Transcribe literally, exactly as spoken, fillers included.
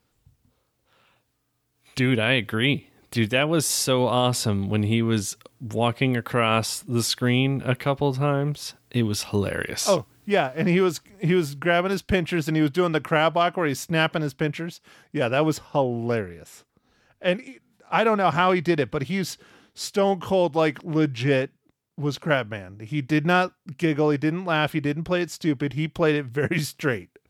Dude, I agree. Dude, that was so awesome when he was walking across the screen a couple times. It was hilarious. Oh, yeah, and he was he was grabbing his pinchers and he was doing the crab walk where he's snapping his pinchers. Yeah, that was hilarious. And he, I don't know how he did it, but he's stone cold, like legit was Crabman. He did not giggle, he didn't laugh, he didn't play it stupid. He played it very straight.